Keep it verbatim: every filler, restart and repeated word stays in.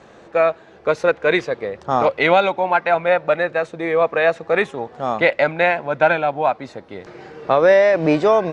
કસરત કરી શકે. તો એવા લોકો માટે અમે બને ત્યાં સુધી એવા પ્રયાસો કરીશું કે એમને વધારે લાભો આપી શકીએ. હવે બીજો